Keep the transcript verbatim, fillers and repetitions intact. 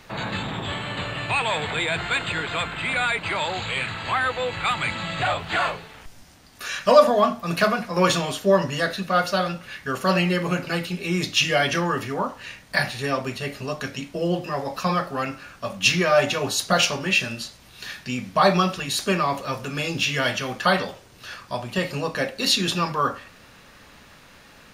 Follow the adventures of G I Joe in Marvel Comics. Go, go! Hello everyone, I'm Kevin, otherwise known as Forum B X two five seven, your friendly neighborhood nineteen eighties G I Joe reviewer. And today I'll be taking a look at the old Marvel comic run of G I Joe Special Missions, the bi-monthly spin-off of the main G I Joe title. I'll be taking a look at issues number